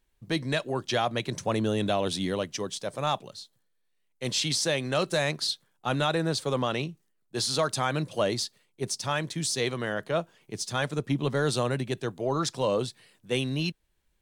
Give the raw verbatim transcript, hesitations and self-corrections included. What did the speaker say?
big network job making twenty million dollars a year like George Stephanopoulos. And she's saying, no thanks, I'm not in this for the money. This is our time and place. It's time to save America. It's time for the people of Arizona to get their borders closed. They need